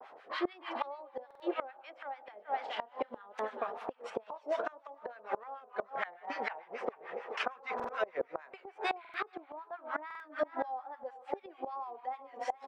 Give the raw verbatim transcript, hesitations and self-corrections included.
是那个時候的 Israel 在表達反省เพราะพวกเขาต้องเดินรอบกำแพงที่ใหญ่ที่สุดเท่าที่เคยเห็นมา Because they had to walk around the wall, the city wall that is